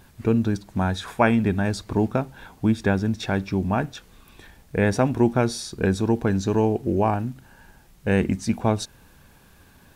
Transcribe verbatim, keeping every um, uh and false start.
Don't risk much. Find a nice broker which doesn't charge you much. Uh, some brokers uh, zero point zero one uh, it's equals